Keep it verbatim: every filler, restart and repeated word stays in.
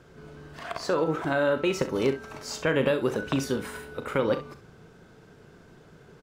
So, uh, basically, it started out with a piece of acrylic